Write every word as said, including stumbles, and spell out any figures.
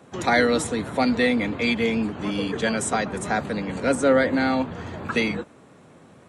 tirelessly funding and aiding the genocide that's happening in Gaza right now. They